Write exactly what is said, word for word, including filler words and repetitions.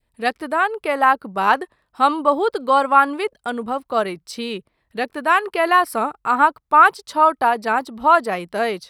रक्तदान कयलाक बाद हम बहुत गौरवान्वित अनुभव करैत छी, रक्तदान कयलासँ अहाँक पाँच छओटा जाँच भऽ जाइत अछि।